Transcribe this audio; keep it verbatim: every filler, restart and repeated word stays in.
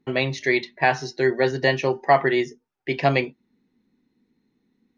Main Street passes through residential properties, becoming